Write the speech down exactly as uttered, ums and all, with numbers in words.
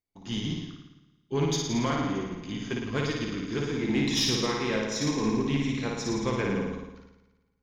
und Humanbiologie finden heute die Begriffe genetische Variation und Modifikation Verwendung.